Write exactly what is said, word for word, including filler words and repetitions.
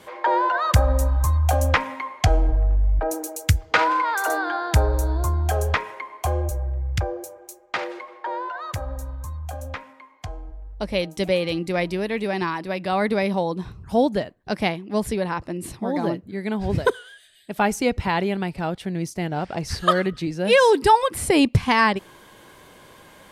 Okay, debating. Do I do it or do I not? Do I go or do I hold? Hold it. Okay, we'll see what happens. Hold We're going. it. You're going to hold it. If I see a Patty on my couch when we stand up, I swear to Jesus. Ew, don't say Patty.